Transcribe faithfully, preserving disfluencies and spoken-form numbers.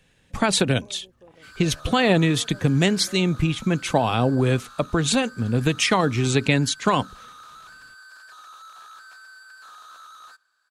precedents. His plan is to commence the impeachment trial with a presentment of the charges against Trump.